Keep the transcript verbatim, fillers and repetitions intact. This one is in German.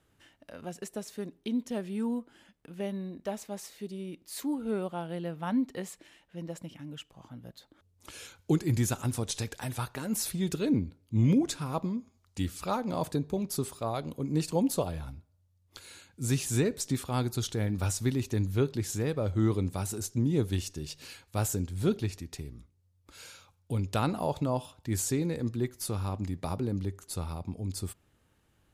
Was ist das für ein Interview, wenn das, was für die Zuhörer relevant ist, wenn das nicht angesprochen wird? Und in dieser Antwort steckt einfach ganz viel drin. Mut haben, die Fragen auf den Punkt zu fragen und nicht rumzueiern. Sich selbst die Frage zu stellen, was will ich denn wirklich selber hören, was ist mir wichtig, was sind wirklich die Themen? Und dann auch noch die Szene im Blick zu haben, die Bubble im Blick zu haben, um zu